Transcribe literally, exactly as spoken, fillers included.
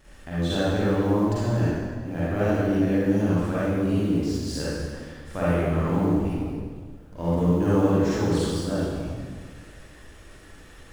I was out there a long time, and I'd rather be there now fighting the Indians instead of fighting our own people, although no other choice was left me.